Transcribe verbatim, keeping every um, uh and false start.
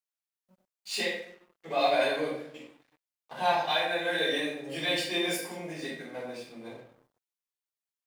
Şey, abi hani bu. Ha, aynen öyle. Güneş, deniz, kum diyecektim ben de şimdi.